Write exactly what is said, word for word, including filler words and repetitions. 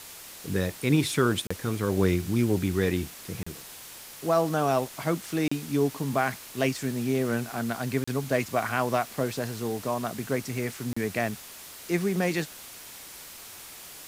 that any surge that comes our way, we will be ready to handle. Well, Noel, hopefully you'll come back later in the year and, and, and give us an update about how that process has all gone. That'd be great to hear from you again. If we may just